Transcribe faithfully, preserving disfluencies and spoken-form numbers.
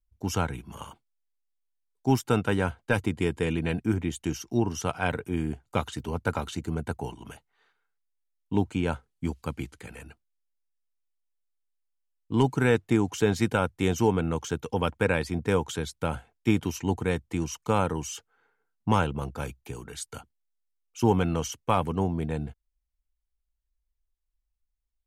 Kusarimaa. Kustantaja Tähtitieteellinen yhdistys Ursa ry kaksituhattakaksikymmentäkolme. Lukija Jukka Pitkänen. Lucretiuksen sitaattien suomennokset ovat peräisin teoksesta Titus Lucretius Carus maailmankaikkeudesta. Suomennos Paavo Numminen.